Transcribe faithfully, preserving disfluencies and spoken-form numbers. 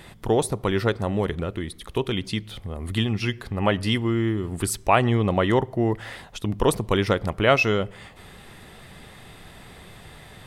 просто полежать на море, да, то есть кто-то летит там, в Геленджик, на Мальдивы, в Испанию, на Майорку, чтобы просто полежать на пляже.